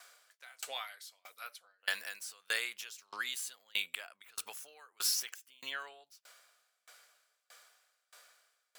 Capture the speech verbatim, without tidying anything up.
That's why I saw it. That's right. And and so they just recently got, because before it was sixteen-year-olds.